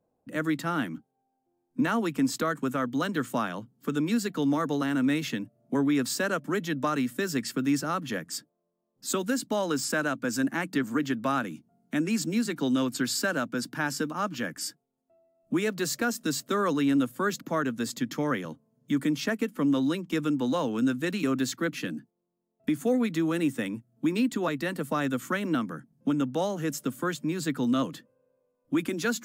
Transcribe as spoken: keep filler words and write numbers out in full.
every time. Now we can start with our Blender file for the musical marble animation, where we have set up rigid body physics for these objects. So this ball is set up as an active rigid body, and these musical notes are set up as passive objects. We have discussed this thoroughly in the first part of this tutorial. You can check it from the link given below in the video description. Before we do anything, we need to identify the frame number when the ball hits the first musical note. We can just